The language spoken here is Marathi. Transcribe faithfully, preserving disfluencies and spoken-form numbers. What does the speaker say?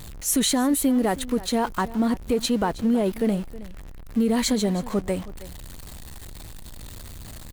सुशांत सिंग राजपूतच्या आत्महत्येची बातमी ऐकणे निराशाजनक होते.